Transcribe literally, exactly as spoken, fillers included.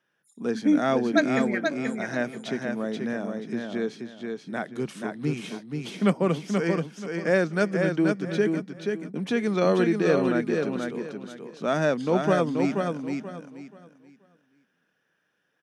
Listen, I would eat a half a chicken right now. It's just, it's just not good for me. You know what I'm saying? It has nothing to do with the chicken. The chicken, them chickens are already dead when I get when I get to the store. So I have no problem, no problem eating them.